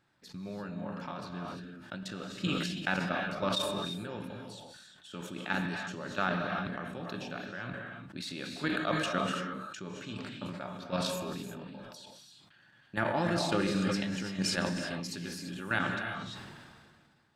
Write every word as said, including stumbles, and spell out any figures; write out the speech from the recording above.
It's more and more positive until it peaks at about plus forty millivolts. So if we add this to our diagram, our voltage diagram, we see a quick upstroke to a peak of about plus forty millivolts. Now all this sodium that's entering the cell begins to diffuse around.